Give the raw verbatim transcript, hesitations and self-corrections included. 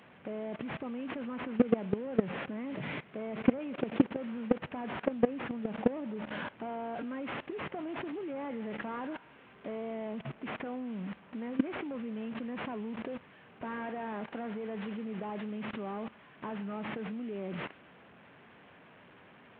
é, principalmente as nossas vereadoras, né? É, creio que aqui todos os deputados também estão de acordo, uh, mas principalmente as mulheres, é claro, é, estão, né, nesse movimento, nessa luta para trazer a dignidade menstrual às nossas mulheres.